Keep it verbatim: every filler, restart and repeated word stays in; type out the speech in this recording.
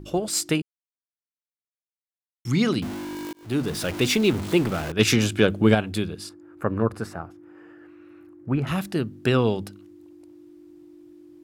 whole state really do this. Like, they shouldn't even think about it. They should just be like, we got to do this from north to south. We have to build